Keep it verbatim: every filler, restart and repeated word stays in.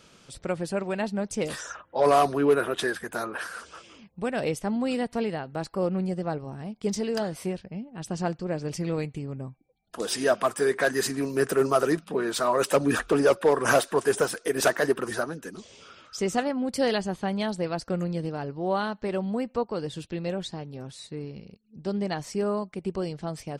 Profesor, buenas noches. Hola, muy buenas noches, ¿qué tal? Bueno, está muy de actualidad Vasco Núñez de Balboa, ¿eh? ¿Quién se lo iba a decir, eh? a estas alturas del siglo veintiuno? Pues sí, aparte de calles y de un metro en Madrid, pues ahora está muy de actualidad por las protestas en esa calle precisamente, ¿no? Se sabe mucho de las hazañas de Vasco Núñez de Balboa, pero muy poco de sus primeros años. Eh, ¿Dónde nació? ¿Qué tipo de infancia